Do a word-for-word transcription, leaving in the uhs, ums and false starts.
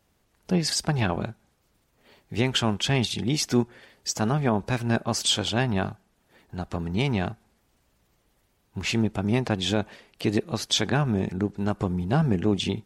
To jest wspaniałe. Większą część listu stanowią pewne ostrzeżenia, napomnienia. Musimy pamiętać, że kiedy ostrzegamy lub napominamy ludzi,